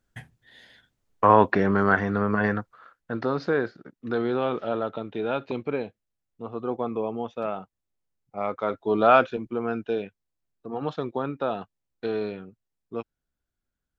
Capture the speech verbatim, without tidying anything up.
Ok, me imagino, me imagino. Entonces, debido a, a la cantidad, siempre nosotros cuando vamos a, a calcular, simplemente tomamos en cuenta eh, los